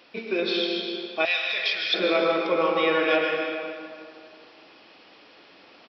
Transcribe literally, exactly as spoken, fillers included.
this. I have pictures that I'm going to put on the internet.